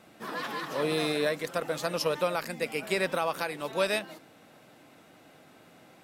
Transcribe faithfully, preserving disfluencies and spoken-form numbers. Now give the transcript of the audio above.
Hoy hay que estar pensando sobre todo en la gente que quiere trabajar y no puede.